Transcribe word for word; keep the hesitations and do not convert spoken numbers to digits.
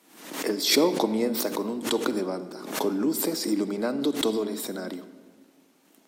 El show comienza con un toque de banda, con luces iluminando todo el escenario.